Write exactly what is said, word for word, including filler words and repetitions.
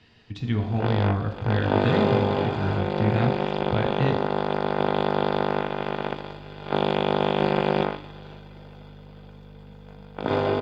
to do a holy hour of prayer today. I won't figure out how to do that, but it